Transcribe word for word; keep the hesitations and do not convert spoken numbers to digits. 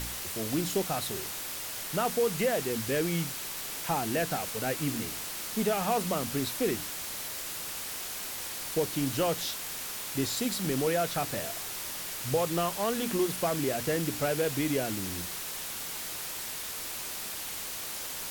for Windsor Castle. Now for there, dem buried her later for that evening with her husband, Prince Philip, for King George the Sixth Memorial Chapel. But now only close family attend the private burial.